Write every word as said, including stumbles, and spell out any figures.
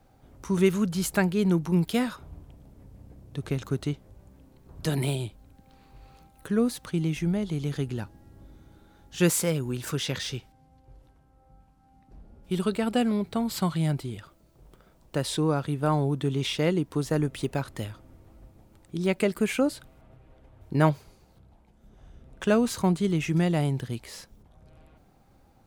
Pouvez-vous distinguer nos bunkers ? De quel côté ? Donnez !» Klaus prit les jumelles et les régla. « Je sais où il faut chercher. » Il regarda longtemps sans rien dire. Tasso arriva en haut de l'échelle et posa le pied par terre. « Il y a quelque chose ? » ?»« Non. » Klaus rendit les jumelles à Hendrix.